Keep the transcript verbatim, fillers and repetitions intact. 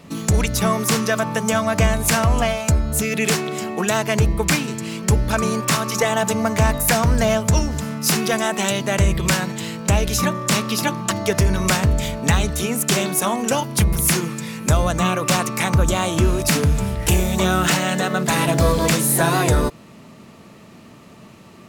우리 처음 손잡았던 영화관 설렘 스르륵 올라간 이 꼬리 도파민 터지잖아 백만 각성낼 심장아 달달해 그만 달기 싫어 밟기 싫어 아껴두는 맛 나인틴스 감성 럽주부수 너와 나로 가득한 거야 이 우주 그녀 하나만 바라보고 있어요